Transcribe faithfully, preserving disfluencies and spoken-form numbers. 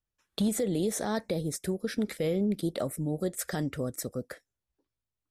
Diese Lesart der historischen Quellen geht auf Moritz Cantor zurück.